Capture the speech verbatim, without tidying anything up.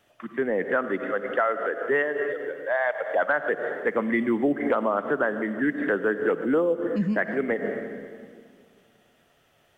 poutine interne des chroniqueurs vedettes, parce qu'avant, c'était, c'était comme les nouveaux qui commençaient dans le milieu qui faisaient ce job-là. Mm-hmm. Fait que là, maintenant,